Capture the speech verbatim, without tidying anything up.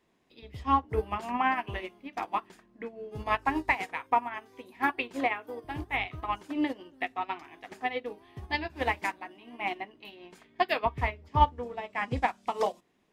อีฟชอบดูมากๆเลยที่แบบว่าดูมาตั้งแต่แบบประมาณ สี่ห้า ปีที่แล้วดูตั้งแต่ตอนที่หนึ่งแต่ตอนหลังๆจะไม่ค่อยได้ดูนั่นก็คือรายการ Running Man นั่นเองถ้าเกิดว่าใครชอบดูรายการที่แบบตลก